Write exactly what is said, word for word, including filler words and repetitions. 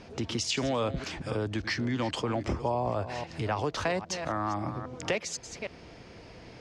des questions euh, euh, de cumul entre l'emploi et la retraite, un texte